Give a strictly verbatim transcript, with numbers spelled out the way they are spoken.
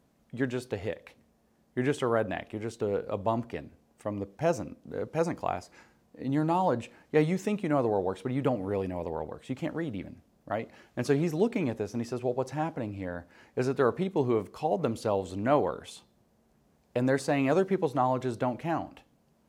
you're just a hick. You're just a redneck. You're just a, a bumpkin from the peasant, the peasant class. In your knowledge, yeah, you think you know how the world works, but you don't really know how the world works. You can't read even, right? And so he's looking at this and he says, well, what's happening here is that there are people who have called themselves knowers, and they're saying other people's knowledges don't count.